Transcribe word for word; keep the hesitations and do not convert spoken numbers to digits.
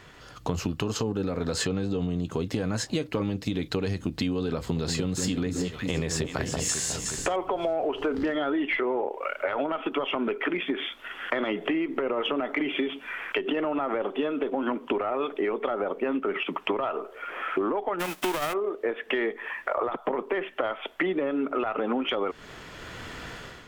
consultor sobre las relaciones dominico-haitianas y actualmente director ejecutivo de la Fundación Sile en ese país. Tal como usted bien ha dicho, es una situación de crisis en Haití, pero es una crisis que tiene una vertiente coyuntural y otra vertiente estructural. Lo coyuntural es que las protestas piden la renuncia del